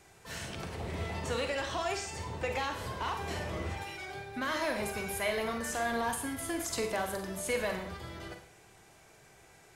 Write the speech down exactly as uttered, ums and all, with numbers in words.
So we're going to hoist the gaff up. Maho has been sailing on the Soren Larsen since two thousand seven.